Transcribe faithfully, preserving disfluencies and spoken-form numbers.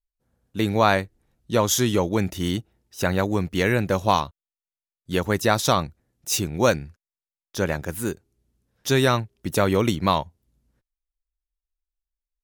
另外，要是有问题想要问别人的话，也会加上请问这两个字，这样比较有礼貌。